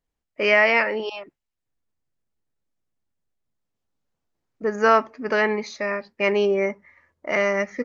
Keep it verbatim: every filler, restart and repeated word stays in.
هي يعني بالظبط بتغني الشعر يعني. آه، في